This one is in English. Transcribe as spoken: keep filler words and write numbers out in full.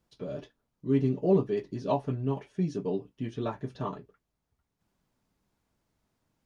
Bird. Reading all of it is often not feasible due to lack of time.